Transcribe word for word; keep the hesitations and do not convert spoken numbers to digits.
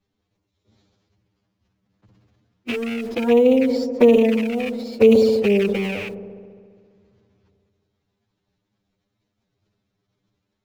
На твоей стороне все серии.